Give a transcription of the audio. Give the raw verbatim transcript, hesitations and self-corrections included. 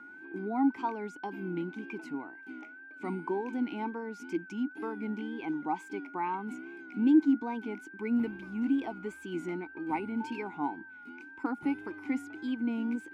warm colors of Minky Couture. From golden ambers to deep burgundy and rustic browns, Minky blankets bring the beauty of the season right into your home. Perfect for crisp evenings,